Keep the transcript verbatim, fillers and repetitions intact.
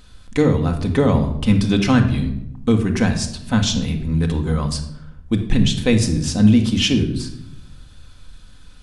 Girl after girl came to the tribune, overdressed, fascinating little girls, with pinched faces and leaky shoes.